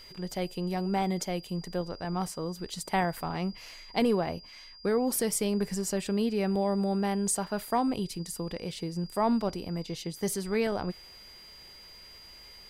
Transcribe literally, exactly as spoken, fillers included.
People are taking, young men are taking to build up their muscles, which is terrifying. Anyway, we're also seeing, because of social media, more and more men suffer from eating disorder issues and from body image issues. This is real, and we